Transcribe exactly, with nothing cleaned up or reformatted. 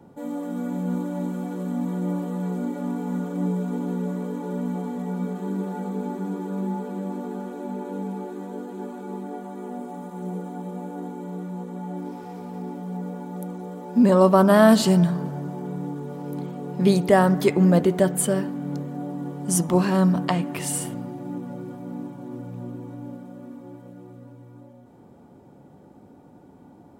Milovaná ženo, vítám tě u meditace s Bohem X.